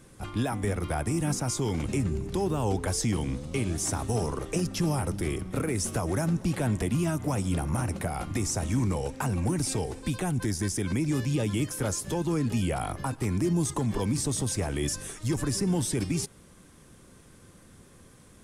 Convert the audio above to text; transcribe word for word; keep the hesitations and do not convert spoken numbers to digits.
La verdadera sazón en toda ocasión. El sabor hecho arte. Restaurant Picantería Guayinamarca. Desayuno, almuerzo, picantes desde el mediodía y extras todo el día. Atendemos compromisos sociales y ofrecemos servicios